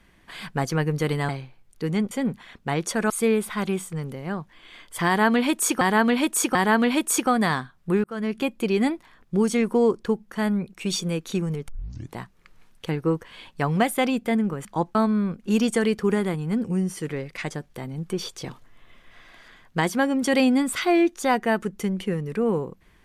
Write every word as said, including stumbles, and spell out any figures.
마지막 음절에 나올 또는 은 말처럼 쓸 사를 쓰는데요. 사람을 해치고 사람을 해치고 사람을 해치거나 물건을 깨뜨리는 모질고 독한 귀신의 기운을 띱니다. 결국 역마살이 있다는 것은 어범 이리저리 돌아다니는 운수를 가졌다는 뜻이죠. 마지막 음절에 있는 살자가 붙은 표현으로